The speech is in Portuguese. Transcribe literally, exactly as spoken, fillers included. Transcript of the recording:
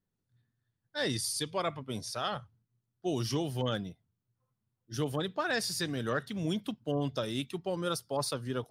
É isso, se você parar pra pensar, pô, o Giovani. Giovani parece ser melhor que muito ponta aí que o Palmeiras possa vir a